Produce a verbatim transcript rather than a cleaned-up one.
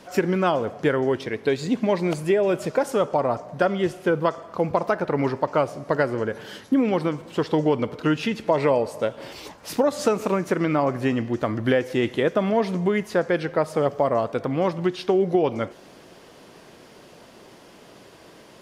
терминалы в первую очередь. То есть из них можно сделать кассовый аппарат. Там есть два компорта, которые мы уже показывали. К нему можно все что угодно подключить, пожалуйста. Просто сенсорный терминал где-нибудь там в библиотеке. Это может быть, опять же, кассовый аппарат. Это может быть что угодно.